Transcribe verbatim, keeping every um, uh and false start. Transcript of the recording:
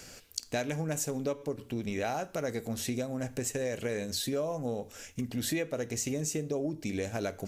darles una segunda oportunidad para que consigan una especie de redención o inclusive para que sigan siendo útiles a la comunidad.